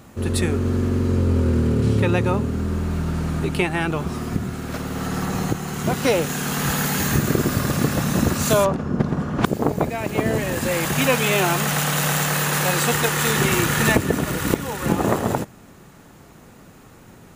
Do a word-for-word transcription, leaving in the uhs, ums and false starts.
To two. Okay, let go. It can't handle. Okay. So what we got here is a P W M that is hooked up to the connector for the fuel route.